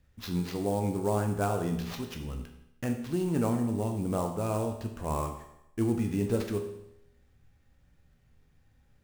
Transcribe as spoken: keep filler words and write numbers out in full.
fleeing along the Rhine Valley into Switzerland, and fleeing an arm along the Moldau to Prague. It will be the industrial...